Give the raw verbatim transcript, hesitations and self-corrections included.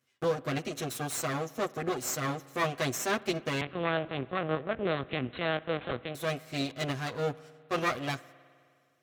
Đội quản lý thị trường số sáu phối hợp với đội sáu phòng cảnh sát kinh tế công an thành phố Hà Nội bất ngờ kiểm tra cơ sở kinh doanh khí N hai O, còn gọi là